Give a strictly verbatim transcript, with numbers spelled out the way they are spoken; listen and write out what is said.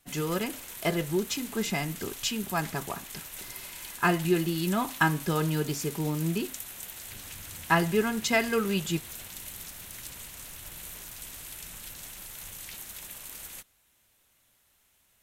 maggiore R V cinquecentocinquantaquattro. Al violino Antonio De Secondi, al violoncello Luigi